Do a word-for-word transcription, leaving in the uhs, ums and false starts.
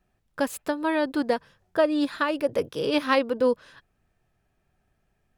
customer ꯑꯗꯨꯗ ꯀꯔꯤ ꯍꯥꯏꯒꯗꯒꯦ ꯍꯥꯏꯕꯗꯨ